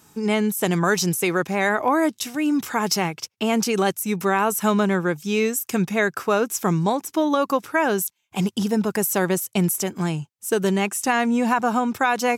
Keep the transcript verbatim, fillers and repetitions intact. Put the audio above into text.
Maintenance and emergency repair, or a dream project, Angie lets you browse homeowner reviews, compare quotes from multiple local pros, and even book a service instantly. So the next time you have a home project,